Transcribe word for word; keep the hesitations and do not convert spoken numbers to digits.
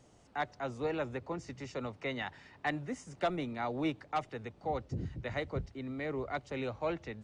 Act as well as the Constitution of Kenya. And this is coming a week after the court, the High Court in Meru, actually halted